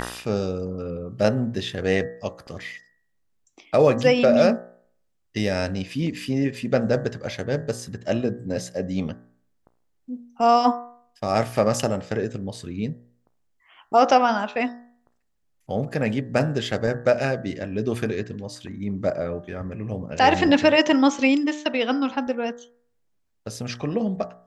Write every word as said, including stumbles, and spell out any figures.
في بند شباب اكتر، او اجيب زي مين؟ بقى يعني في في في بندات بتبقى شباب بس بتقلد ناس قديمة. اه. فعارفة مثلا فرقة المصريين، اه طبعا عارفاه. وممكن اجيب بند شباب بقى بيقلدوا فرقة المصريين بقى وبيعملوا لهم انت عارف اغاني ان وكده. فرقة المصريين لسه بيغنوا لحد دلوقتي؟ بس مش كلهم بقى.